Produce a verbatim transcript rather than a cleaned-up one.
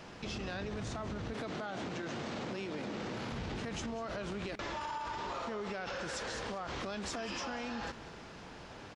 Not even stopping to pick up passengers leaving. Catch more as we get. Here we got the six o'clock Glenside train.